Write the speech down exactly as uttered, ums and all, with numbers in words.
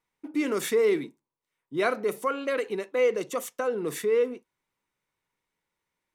pi no feewi yarde follere ina ɓeyda coftal no feewi